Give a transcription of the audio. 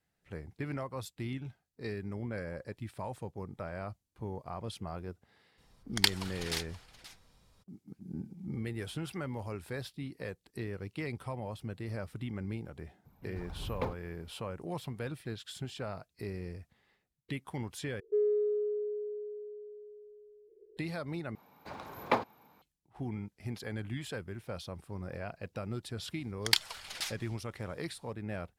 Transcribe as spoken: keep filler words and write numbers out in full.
plan. Det vil nok også dele øh, nogle af, af de fagforbund, der er på arbejdsmarkedet. Men, øh, men jeg synes, man må holde fast i, at øh, regeringen kommer også med det her, fordi man mener det. Øh, så, øh, så et ord som valgflæsk, synes jeg, øh, det konnoterer. Det her mener hun, hendes analyse af velfærdssamfundet er, at der er nødt til at ske noget af det, hun så kalder ekstraordinært,